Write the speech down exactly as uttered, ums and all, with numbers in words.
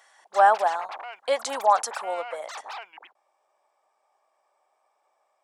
Well, well, it do want to cool a bit.